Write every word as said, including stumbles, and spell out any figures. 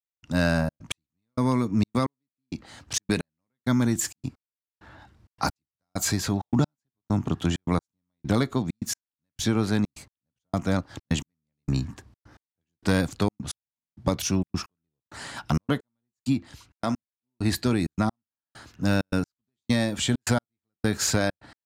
eh, mývalo přibyde americký a ty jsou chudáci potom, protože vlastně daleko víc přirozených přátel, než by měli mít. To je v tom patřu a norek americký, tam historii znám, eh, v šedesátých letech se